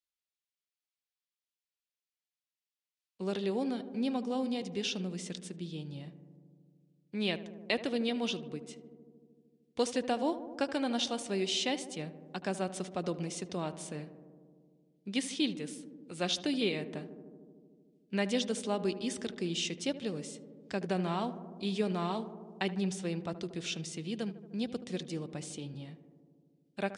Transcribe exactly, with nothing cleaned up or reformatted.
Лорлеона не могла унять бешеного сердцебиения. Нет, этого не может быть. После того, как она нашла свое счастье оказаться в подобной ситуации. Гисхильдис, за что ей это? Надежда слабой искоркой еще теплилась, когда Наал, ее Наал, одним своим потупившимся видом не подтвердил опасения.